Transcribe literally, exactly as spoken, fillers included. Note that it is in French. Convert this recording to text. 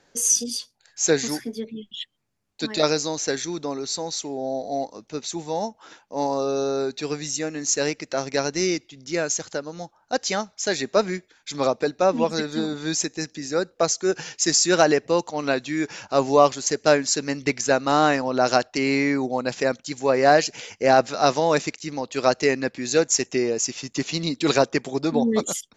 Si, Ça on se joue. redirige. Tu tu Ouais. as raison, ça joue dans le sens où on, on peut souvent, on, euh, tu revisionnes une série que tu as regardée et tu te dis à un certain moment, ah tiens, ça j'ai pas vu. Je me rappelle pas avoir vu, Exactement. vu cet épisode parce que c'est sûr à l'époque on a dû avoir, je sais pas, une semaine d'examen et on l'a raté ou on a fait un petit voyage et av- avant effectivement tu ratais un épisode, c'était c'était fini, tu le ratais pour de bon. Oui.